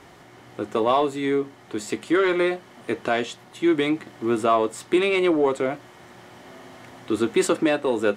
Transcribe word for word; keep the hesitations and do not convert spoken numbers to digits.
that allows you to securely attach tubing without spilling any water to the piece of metal that